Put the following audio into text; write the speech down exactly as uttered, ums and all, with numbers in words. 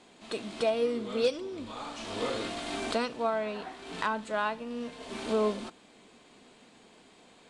Gavin, don't worry, our dragon will